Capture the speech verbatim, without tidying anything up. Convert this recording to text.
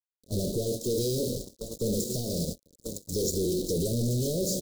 a la cual puede conectar desde Victoriano Muñoz